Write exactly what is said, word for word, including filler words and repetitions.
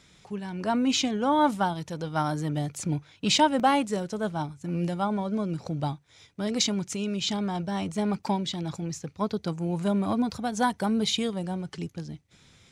כולם, גם מי שלא עבר את הדבר הזה בעצמו. אישה ובית זה אותו דבר, זה דבר מאוד מאוד מחובר. ברגע שמוציאים אישה מהבית, זה המקום שאנחנו מספרות אותו, והוא עובר מאוד מאוד חבל, זה גם בשיר וגם בקליפ הזה.